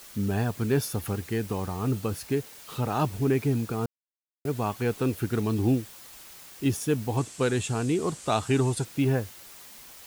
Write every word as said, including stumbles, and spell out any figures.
मैं अपने सफ़र के दौरान बस के ख़राब होने के इम्कान में वाक़ईतन फ़िक्रमंद हूँ। इससे बहुत परेशानी और ताख़ीर हो सकती है।